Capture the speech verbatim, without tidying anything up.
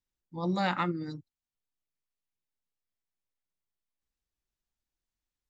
والله يا عم.